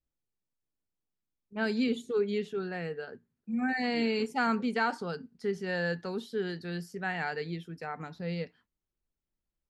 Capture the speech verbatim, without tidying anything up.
没有艺术艺术类的，因为像毕加索这些都是就是西班牙的艺术家嘛，所以